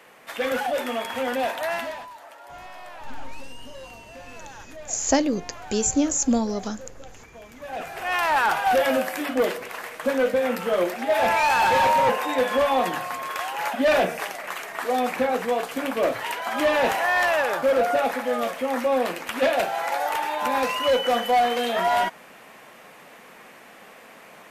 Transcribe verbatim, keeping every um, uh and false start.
салют песни асмолова.